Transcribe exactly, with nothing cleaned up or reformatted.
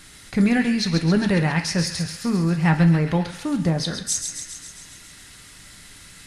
Communities with limited access to food have been labeled food deserts.